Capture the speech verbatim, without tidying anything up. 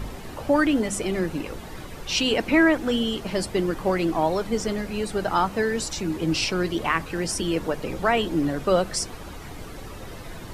recording this interview. She apparently has been recording all of his interviews with authors to ensure the accuracy of what they write in their books.